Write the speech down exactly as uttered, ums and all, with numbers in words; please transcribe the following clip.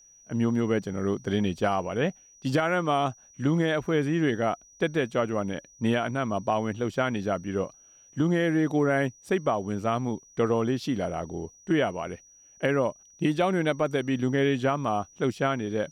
အမျိုးမျိုးပဲကျွန်တော်တို့သတင်းတွေကြားရပါတယ်ဒီကြားထဲမှာလူငယ်အဖွဲ့အစည်းတွေကတက်တက်ကြွကြွနဲ့နေရာအနှံ့မှာပါဝင်လှုပ်ရှားနေကြပြီးတော့လူငယ်တွေကိုယ်တိုင်စိတ်ပါဝင်စားမှုတော်တော်လေးရှိလာတာကိုတွေ့ရပါတယ်အဲ့တော့ဒီအကြောင်းတွေနဲ့ပတ်သက်ပြီးလူငယ်တွေကြားမှာလှုပ်ရှားနေတဲ့